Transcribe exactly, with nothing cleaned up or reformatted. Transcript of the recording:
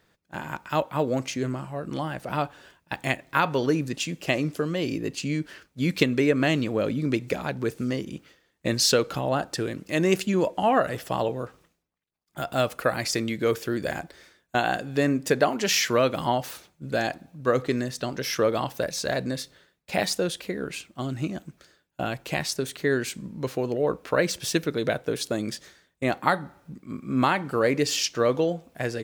I, I, I want you in my heart and life. I, I I believe that you came for me, that you you can be Emmanuel, you can be God with me. And so call out to him. And if you are a follower of Christ and you go through that, uh, then to don't just shrug off that brokenness, don't just shrug off that sadness, cast those cares on him. Uh, cast those cares before the Lord. Pray specifically about those things. You know, our my greatest struggle as a